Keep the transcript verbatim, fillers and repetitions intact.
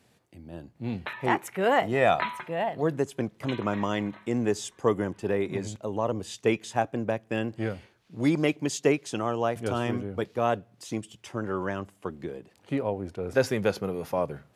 Amen. Mm. Hey, that's good. Yeah. That's good. Word that's been coming to my mind in this program today mm-hmm. is a lot of mistakes happened back then. Yeah. We make mistakes in our lifetime, yes, but God seems to turn it around for good. He always does. That's the investment of the Father.